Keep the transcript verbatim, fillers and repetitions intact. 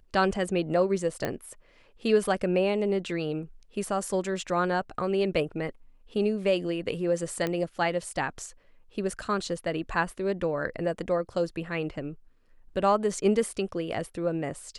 Dantes made no resistance. He was like a man in a dream. He saw soldiers drawn up on the embankment. He knew vaguely that he was ascending a flight of steps. He was conscious that he passed through a door and that the door closed behind him, but all this indistinctly as through a mist.